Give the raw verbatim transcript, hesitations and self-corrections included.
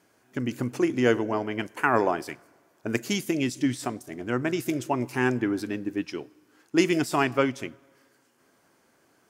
can be completely overwhelming and paralyzing. And the key thing is do something. And there are many things one can do as an individual. Leaving aside voting,